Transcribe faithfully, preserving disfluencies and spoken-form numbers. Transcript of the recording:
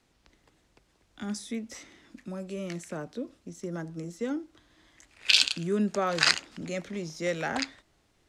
Ensuite, moi gagne ça tout, c'est magnésium. Yon par jour, gagne plusieurs là.